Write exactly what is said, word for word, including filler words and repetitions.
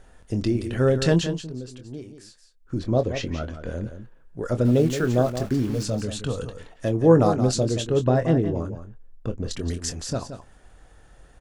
Indeed, her attentions to Mister Meeks, whose mother she might have been, were of a nature not to be misunderstood, and were not misunderstood by anyone but Mister Meeks himself.